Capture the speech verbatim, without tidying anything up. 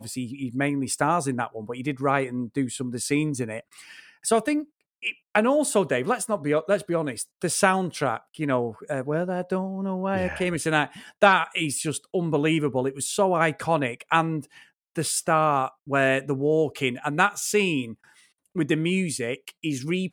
obviously he mainly stars in that one, but he did write and do some of the scenes in it. So I think, it, and also Dave, let's not be let's be honest, the soundtrack, you know, uh, well, I don't know why yeah. I came here tonight. That is just unbelievable. It was so iconic, and the start where the walking and that scene with the music is re